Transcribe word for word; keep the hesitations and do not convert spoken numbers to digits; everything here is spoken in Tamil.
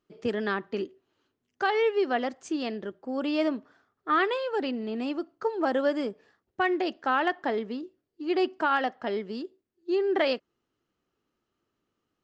திருநாட்டில் கல்வி வளர்ச்சி என்று கூறியதும் அனைவரின் நினைவுக்கும் வருவது பண்டை கால கல்வி, இடைக்கால கல்வி, இன்றைய